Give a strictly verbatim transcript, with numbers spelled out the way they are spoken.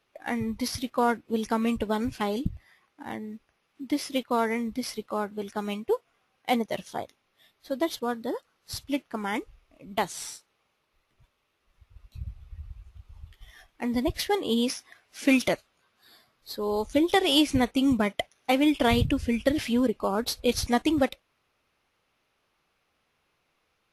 and this record will come into one file, and this record and this record will come into another file. So that's what the split command does. And the next one is filter. So filter is nothing but I will try to filter few records. It's nothing but